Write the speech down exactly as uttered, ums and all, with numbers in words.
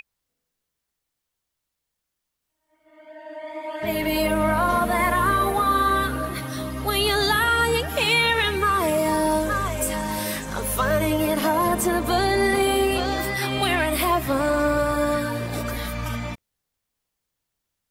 Baby, you're all that I want. When you're lying here in my arms, I'm finding it hard to believe we're in heaven.